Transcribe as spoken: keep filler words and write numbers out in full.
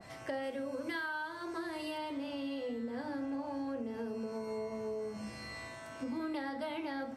करुणामयने Namo Namo गुणगण